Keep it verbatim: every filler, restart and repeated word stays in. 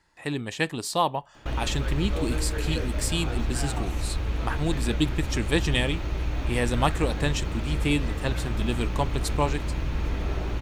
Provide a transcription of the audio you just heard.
تحل المشاكل الصعبة عشان تميت وإكسيد البيزنس جولز. Mahmoud is a big picture visionary. He has a micro attention to detail that helps him deliver complex projects.